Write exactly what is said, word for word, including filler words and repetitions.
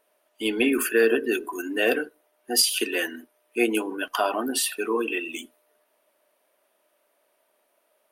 Imi yufrar-d deg unnar aseklan, ayen iwumi qqaren asefru ilelli.